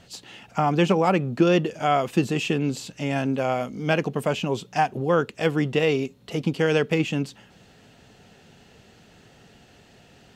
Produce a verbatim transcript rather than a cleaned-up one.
Um, there's a lot of good uh, physicians and uh, medical professionals at work every day taking care of their patients,